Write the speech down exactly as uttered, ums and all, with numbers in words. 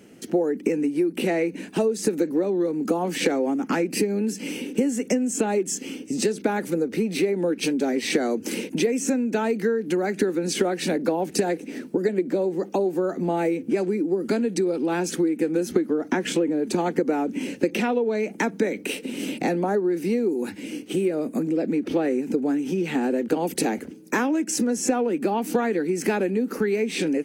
Sport in the U K, host of the Grill Room Golf Show on iTunes. His insights, he's just back from the P G A Merchandise Show. Jason Diger, Director of Instruction at Golf Tech. We're going to go over, over my, yeah, we were going to do it last week, and this week we're actually going to talk about the Callaway Epic and my review. He uh, let me play the one he had at Golf Tech. Alex Maselli, golf writer, he's got a new creation.